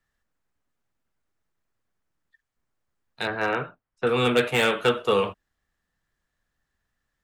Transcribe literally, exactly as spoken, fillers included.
Aham. Você não lembra quem é o cantor?